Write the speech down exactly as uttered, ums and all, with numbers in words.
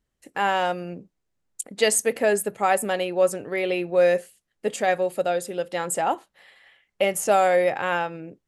um, just because the prize money wasn't really worth the travel for those who live down south. And so um,